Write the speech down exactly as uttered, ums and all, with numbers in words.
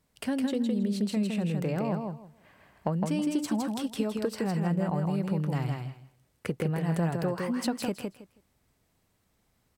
현준님이 신청해 주셨는데요. 언제인지 정확히 기억도 잘 안 나는 어느 봄날, 그때만 하더라도 한적했